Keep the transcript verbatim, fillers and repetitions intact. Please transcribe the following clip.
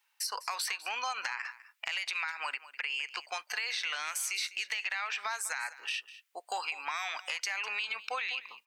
ao segundo andar. Ela é de mármore preto com três lances e degraus vazados. O corrimão é de alumínio polido.